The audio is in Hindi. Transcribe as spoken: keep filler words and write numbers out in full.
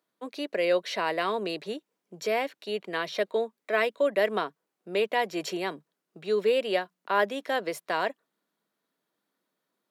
की प्रयोगशालाओं में भी जैव कीटनाशकों ट्राइकोडर्मा, मेटाझिझियम, ब्यूवेरिया आदि का विस्तार